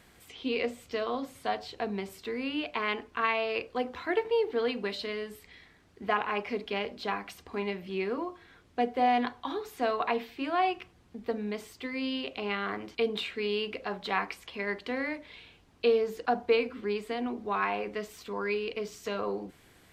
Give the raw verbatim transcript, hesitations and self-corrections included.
He is still such a mystery, and I, like, part of me really wishes that I could get Jack's point of view, but then also I feel like the mystery and intrigue of Jack's character is a big reason why this story is so